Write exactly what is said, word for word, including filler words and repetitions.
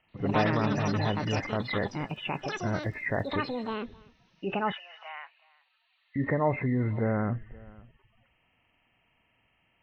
the diamond and you have the subject uh, extracted. Uh, extracted. You can also use the. You can also use the.